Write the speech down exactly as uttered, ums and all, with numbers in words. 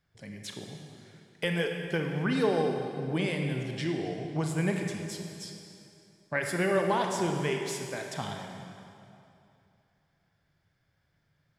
thing in school. And the, the real win of the Juul was the nicotine suits, right? So there were lots of vapes at that time.